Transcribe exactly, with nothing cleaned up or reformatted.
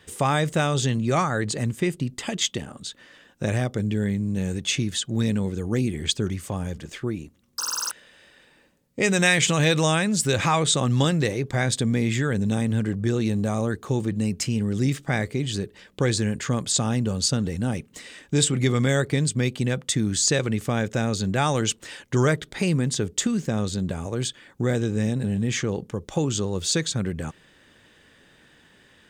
five thousand yards and fifty touchdowns. That happened during uh, the Chiefs' win over the Raiders, thirty-five to three. In the national headlines, the House on Monday passed a measure in the nine hundred billion dollars COVID nineteen relief package that President Trump signed on Sunday night. This would give Americans making up to seventy-five thousand dollars direct payments of two thousand dollars rather than an initial proposal of six hundred dollars.